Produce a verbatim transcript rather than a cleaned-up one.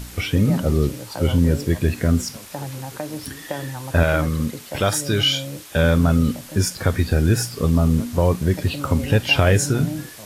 Pushing, also zwischen jetzt wirklich ganz ähm, plastisch, äh, man ist Kapitalist und man baut wirklich komplett Scheiße